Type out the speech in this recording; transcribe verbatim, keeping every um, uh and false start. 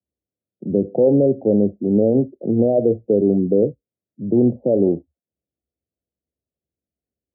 de com el coneixement no ha de ser un bé d'un sol ús.